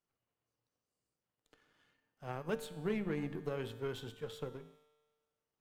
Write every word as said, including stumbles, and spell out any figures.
Uh, let's reread those verses just so that